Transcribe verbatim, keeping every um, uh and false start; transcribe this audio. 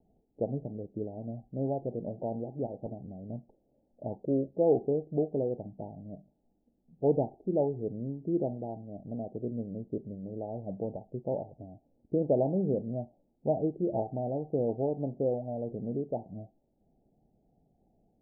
จะไม่สำเร็จอยู่แล้วนะไม่ว่าจะเป็นองค์กรยักษ์ใหญ่ขนาดไหนนะเอ่อ Google Facebook อะไรต่างๆเนี่ยโปรดักต์ที่เราเห็นที่ดังๆเนี่ยมันอาจจะเป็นหนึ่งในสิบ หนึ่งในร้อยของโปรดักต์ที่เขาออกมาเพียงแต่เราไม่เห็นไงว่าไอ้ที่ออกมาแล้วเซลล์เพราะมันเซลล์ไงเราถึงไม่รู้จักไง